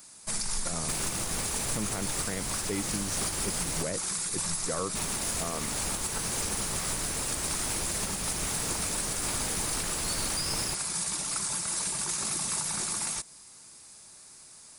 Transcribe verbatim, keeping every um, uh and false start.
um, sometimes cramped spaces. It's wet. It's dark. Um,